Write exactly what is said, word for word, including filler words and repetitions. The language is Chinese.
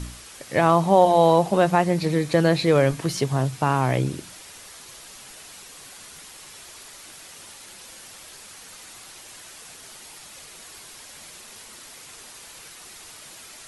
然后后面发现只是真的是有人不喜欢发而已。